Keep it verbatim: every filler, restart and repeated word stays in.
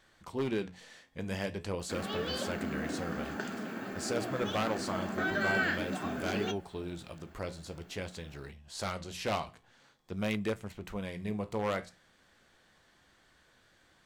included in the head-to-toe assessment of secondary survey. Assessment of vital signs will provide the medics with valuable clues of the presence of a chest injury. Signs of shock. The main difference between a pneumothorax